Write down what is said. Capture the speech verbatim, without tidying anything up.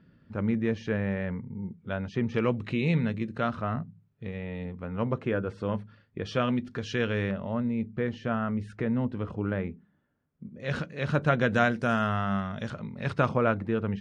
תמיד יש, לאנשים שלא בקיאים, נגיד ככה, ואני לא בקיא עד הסוף, ישר מתקשר עוני, פשע, מסכנות וכולי. איך, איך אתה גדלת, איך, איך אתה יכול להגדיר את המשפט?